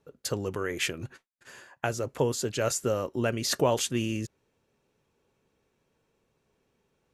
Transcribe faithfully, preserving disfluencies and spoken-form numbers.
to liberation, as opposed to just the let me squelch these